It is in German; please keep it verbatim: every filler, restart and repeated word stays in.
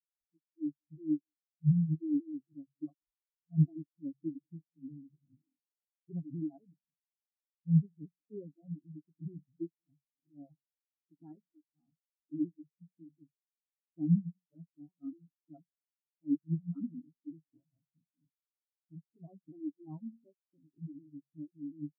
Vielleicht meine Glaubenssätze und in der Überzeugung